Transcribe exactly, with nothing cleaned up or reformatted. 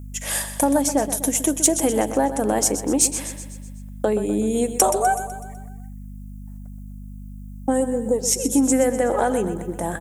Talaşlar tutuştukça tellaklar talaş etmiş. Ay talaş. Aynen. İkinciden de alayım bir daha.